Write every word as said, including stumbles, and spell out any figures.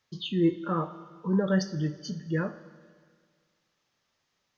Situé à au nord-est de Tibga.